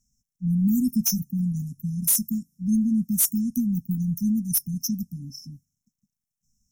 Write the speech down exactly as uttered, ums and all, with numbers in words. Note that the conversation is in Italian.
Nel mare che circonda la Corsica vengono pescate una quarantina di specie di pesci.